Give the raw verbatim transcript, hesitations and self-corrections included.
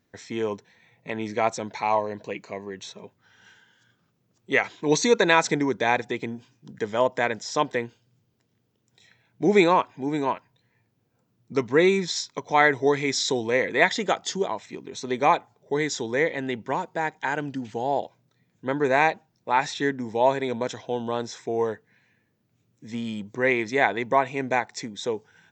field, and he's got some power and plate coverage. So, yeah, we'll see what the Nats can do with that, if they can develop that into something. Moving on, moving on. The Braves acquired Jorge Soler. They actually got two outfielders. So they got Jorge Soler, and they brought back Adam Duvall. Remember that? Last year, Duvall hitting a bunch of home runs for the Braves. Yeah, they brought him back too. So